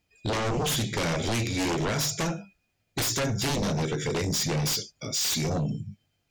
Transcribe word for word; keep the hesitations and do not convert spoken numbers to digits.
La música reggae rasta está llena de referencias a Sion.